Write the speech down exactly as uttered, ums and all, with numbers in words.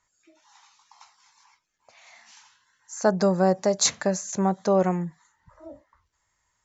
садовая тачка с мотором